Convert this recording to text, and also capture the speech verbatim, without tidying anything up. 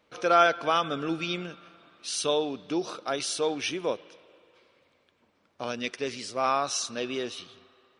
která k vám mluvím, jsou duch a jsou život. Ale někteří z vás nevěří.